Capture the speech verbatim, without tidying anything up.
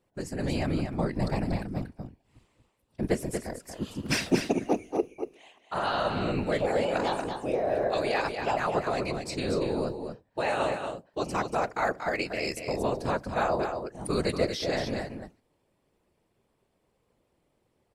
Listen to me, I'm important. I got a man a microphone. And business cards. um, we're doing, uh, oh yeah, yeah, now we're going into, well, we'll talk about our party days, but we'll talk about food addiction and